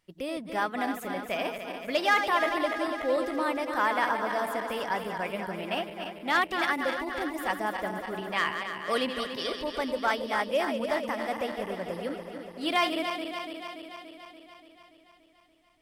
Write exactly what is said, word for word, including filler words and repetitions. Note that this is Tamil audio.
இது கவனம் செலுத்த விளையாட்டாளர்களுக்கு போதுமான கால அவகாசத்தை அது வழங்கும் என நாட்டில் அந்த பூப்பந்து சகாப்தம் கூறினார். ஒலிம்பிக்கில் பூப்பந்து வாயிலாக முதல் தங்கத்தை பெறுவதையும் ஈராயிரத்தி